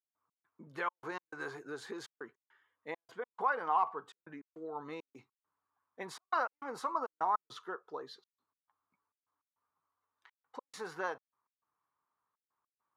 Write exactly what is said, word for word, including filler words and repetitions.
delve into this, this history. And it's been quite an opportunity for me. And some of, even some of the nondescript places. Places that